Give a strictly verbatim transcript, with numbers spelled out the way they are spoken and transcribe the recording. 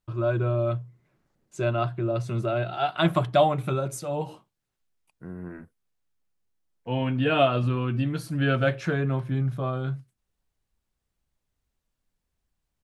leider sehr nachgelassen und ist ein- einfach dauernd verletzt auch. Mhm. Und ja, also die müssen wir wegtraden auf jeden Fall.